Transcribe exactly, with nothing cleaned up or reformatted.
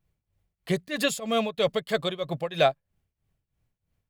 କେତେ ଯେ ସମୟ ମୋତେ ଅପେକ୍ଷା କରିବାକୁ ପଡ଼ିଲା!